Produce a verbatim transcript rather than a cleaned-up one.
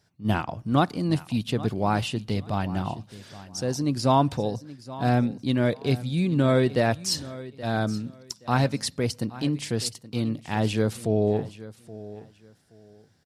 now, not in the future, but why should they buy now? So as an example, um, you know, if you know that um, I have expressed an interest in Azure for